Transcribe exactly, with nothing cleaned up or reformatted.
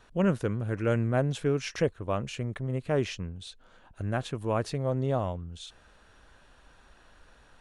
One of them had learned Mansfield's trick of answering communications, and that of writing on the arms.